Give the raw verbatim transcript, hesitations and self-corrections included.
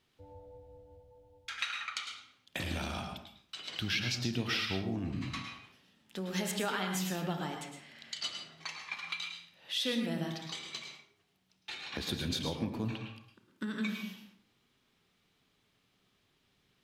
Ella, du schaffst dir doch schon. Du hast ja eins vorbereitet. Schön wär das. Hast du denn Sloppen kund? Mm-mm.